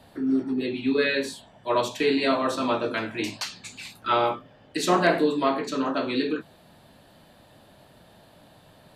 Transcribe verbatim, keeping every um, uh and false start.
to move to maybe U S or Australia or some other country. Uh, it's not that those markets are not available.